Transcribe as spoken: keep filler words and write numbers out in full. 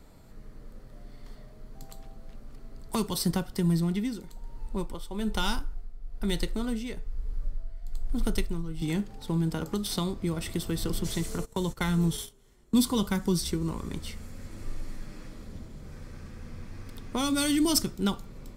Ou eu posso tentar ter mais um divisor. Ou eu posso aumentar a minha tecnologia. Vamos com a tecnologia. Só aumentar a produção. E eu acho que isso vai ser o suficiente para colocarmos... Nos colocar positivo novamente. Qual é o número de mosca? Não.